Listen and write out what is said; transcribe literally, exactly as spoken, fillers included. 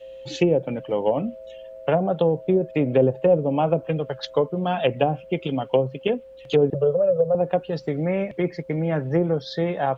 ουσία των εκλογών, πράγμα το οποίο την τελευταία εβδομάδα πριν το πραξικόπημα εντάθηκε, κλιμακώθηκε και την προηγούμενη εβδομάδα κάποια στιγμή υπήρξε και μία δήλωση